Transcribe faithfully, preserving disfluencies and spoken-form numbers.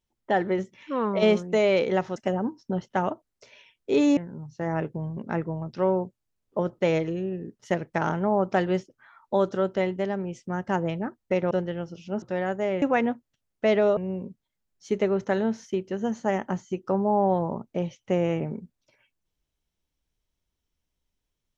Tal vez Ay, este, la foto que quedamos no estaba. Y no sé, algún, algún otro hotel cercano o tal vez otro hotel de la misma cadena, pero donde nosotros nos era de, y bueno, pero mm, si te gustan los sitios así, así como este